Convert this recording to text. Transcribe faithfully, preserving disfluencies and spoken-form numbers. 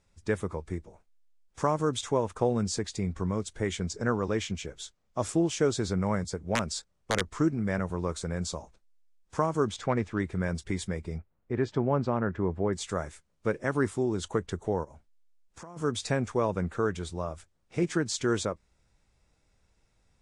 difficult people. Proverbs twelve sixteen promotes patience in our relationships. A fool shows his annoyance at once, but a prudent man overlooks an insult. Proverbs twenty-three commends peacemaking. It is to one's honor to avoid strife, but every fool is quick to quarrel. Proverbs ten twelve encourages love. Hatred stirs up